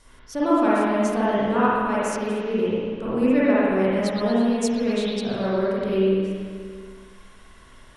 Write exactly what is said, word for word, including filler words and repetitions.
Some of our fans thought it not quite safe reading, but we remember it as one of the inspirations of our workaday youth.